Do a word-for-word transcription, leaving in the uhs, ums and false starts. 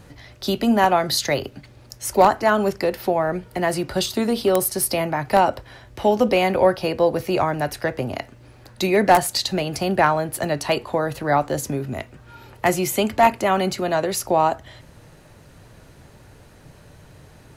keeping that arm straight. Squat down with good form, and as you push through the heels to stand back up, pull the band or cable with the arm that's gripping it. Do your best to maintain balance and a tight core throughout this movement. As you sink back down into another squat,